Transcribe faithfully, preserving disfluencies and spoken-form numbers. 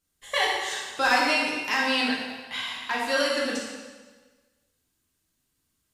But I think, I mean, I feel like the